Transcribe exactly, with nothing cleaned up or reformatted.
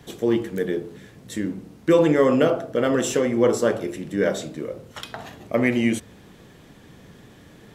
fully committed to building your own Nook, but I'm going to show you what it's like if you do actually do it. I'm going to use